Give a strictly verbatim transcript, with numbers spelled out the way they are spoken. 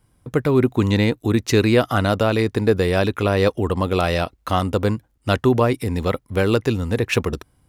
പ്പെട്ട ഒരു കുഞ്ഞിനെ ഒരു ചെറിയ അനാഥാലയത്തിന്റെ ദയാലുക്കളായ ഉടമകളായ കാന്തബെൻ, നട്ടുഭായ് എന്നിവർ വെള്ളത്തിൽ നിന്ന് രക്ഷപ്പെടുത്തുന്നു.